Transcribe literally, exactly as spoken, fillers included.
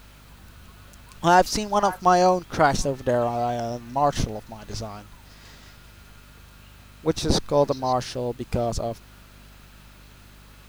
I've seen one of my own crashed over there, uh, a Marshall of my design. Which is called a Marshall because of